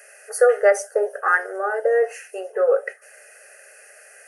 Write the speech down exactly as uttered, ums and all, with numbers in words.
Also guest take on Murder, She Wrote.